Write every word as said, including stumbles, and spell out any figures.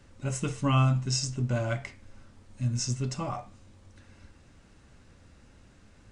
That's the front, this is the back, and this is the top.